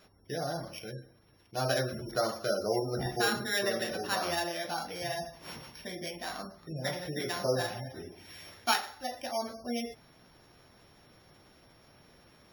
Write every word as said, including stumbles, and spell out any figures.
Yeah, I am actually. Now that everything's downstairs, I wasn't looking forward to it. I found a little bit of a paddy earlier about the uh, food being down. Yeah, bringing the food downstairs. So right, let's get on with